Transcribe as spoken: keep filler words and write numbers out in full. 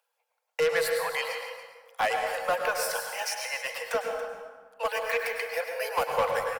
MS धोनीले आइपिएलबाट सन्यास लिएदेखि त मलाई क्रिकेट हेर्नै मन पर्दैन।